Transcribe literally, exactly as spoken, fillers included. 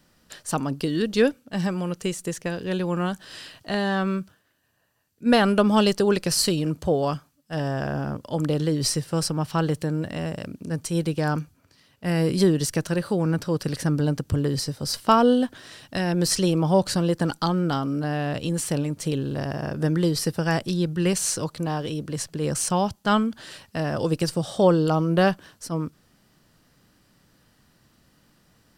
samma gud ju, monoteistiska religionerna. Um, men de har lite olika syn på uh, om det är Lucifer som har fallit den, uh, den tidiga uh, judiska traditionen, tror till exempel inte på Lucifers fall. Uh, muslimer har också en liten annan uh, inställning till uh, vem Lucifer är, Iblis, och när Iblis blir Satan uh, och vilket förhållande som